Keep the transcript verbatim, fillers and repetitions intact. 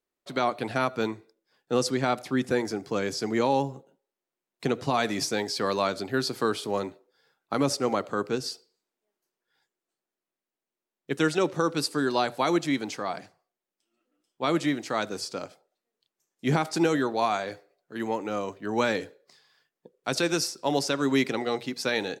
about can happen unless we have three things in place, and we all can apply these things to our lives. And here's the first one. I must know my purpose. If there's no purpose for your life, why would you even try? Why would you even try this stuff? You have to know your why, or you won't know your way. I say this almost every week, and I'm going to keep saying it.